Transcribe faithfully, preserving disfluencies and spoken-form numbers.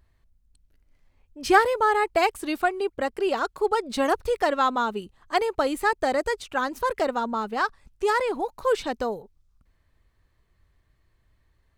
જ્યારે મારા ટેક્સ રિફંડની પ્રક્રિયા ખૂબ જ ઝડપથી કરવામાં આવી અને પૈસા તરત જ ટ્રાન્સફર કરવામાં આવ્યા ત્યારે હું ખુશ હતો.